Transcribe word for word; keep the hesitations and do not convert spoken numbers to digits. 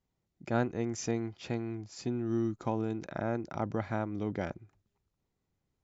Gan Eng Seng, Cheng Xinru Colin and Abraham Logan.